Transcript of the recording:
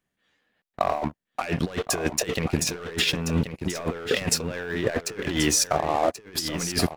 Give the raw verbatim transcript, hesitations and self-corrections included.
Um, I'd like to take into consideration the other ancillary activities. Uh, somebody's